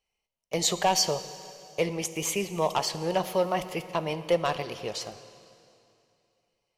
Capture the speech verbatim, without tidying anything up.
En su caso, el misticismo asumió una forma estrictamente más religiosa.